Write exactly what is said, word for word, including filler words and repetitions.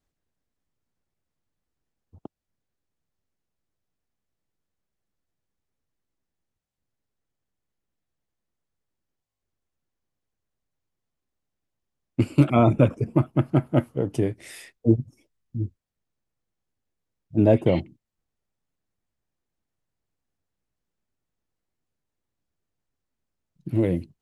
Ah, d'accord. Ok. D'accord. Oui.